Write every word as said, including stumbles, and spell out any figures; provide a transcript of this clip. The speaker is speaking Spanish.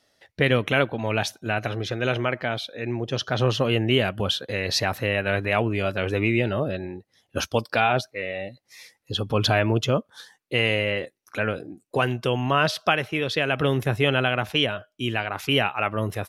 Pero claro, como las, la transmisión de las marcas en muchos casos hoy en día pues eh, se hace a través de audio, a través de vídeo, ¿no? En los podcasts, eh, eso Paul sabe mucho. Eh, claro, cuanto más parecido sea la pronunciación a la grafía y la grafía a la pronunciación